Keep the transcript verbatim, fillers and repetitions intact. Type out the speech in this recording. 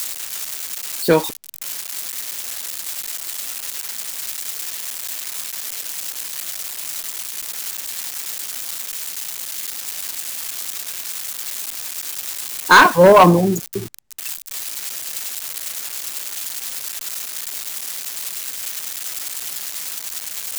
Que horror. Ah, vou, amor.